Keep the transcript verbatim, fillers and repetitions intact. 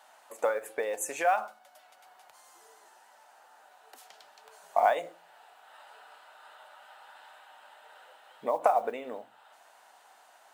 Aumentar o F P S já. Vai. Não tá abrindo.